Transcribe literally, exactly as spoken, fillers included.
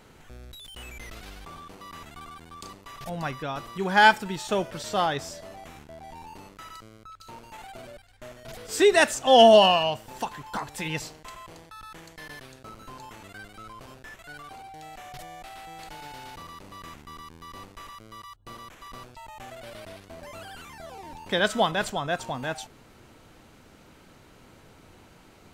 Oh my god. You have to be so precise. See, that's... Oh, fucking cocktease. Okay, that's one, that's one, that's one, that's...